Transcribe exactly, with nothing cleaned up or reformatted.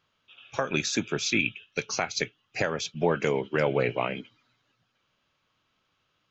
partly supersede the classic Paris-Bordeaux railway line.